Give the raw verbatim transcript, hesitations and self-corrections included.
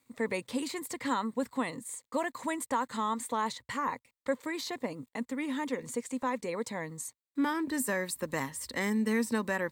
for vacations to come with Quince. Go to quince.com slash pack for free shipping and three sixty-five day returns. Mom deserves the best, and there's no better